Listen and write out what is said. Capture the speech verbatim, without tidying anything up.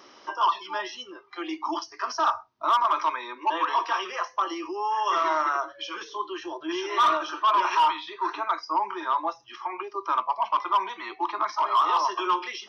Attends, imagine que les courses, c'est comme ça. Ah non, non, mais attends, mais moi... Les arrivé à Spalero, euh, je le saut d'aujourd'hui. Je parle, je parle anglais, mais j'ai aucun accent anglais. Hein. Moi, c'est du franglais total. Par contre, je parle très bien anglais, mais aucun accent. D'ailleurs, c'est de l'anglais